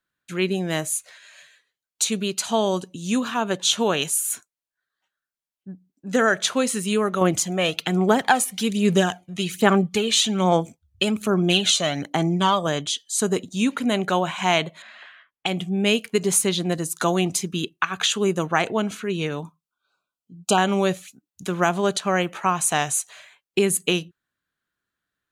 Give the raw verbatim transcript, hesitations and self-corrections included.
reading this, to be told you have a choice. There are choices you are going to make, and let us give you the, the foundational information and knowledge so that you can then go ahead and make the decision that is going to be actually the right one for you, done with the revelatory process, is a